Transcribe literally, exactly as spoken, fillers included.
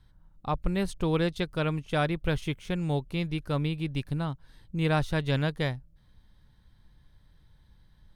अपने स्टोरै च कर्मचारी प्रशिक्षण मौकें दी कमी गी दिक्खना निराशाजनक ऐ।